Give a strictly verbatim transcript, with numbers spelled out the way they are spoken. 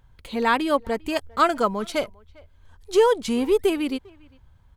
ખેલાડીઓ પ્રત્યે અણગમો છે, જેઓ જેવી તેવી રીતે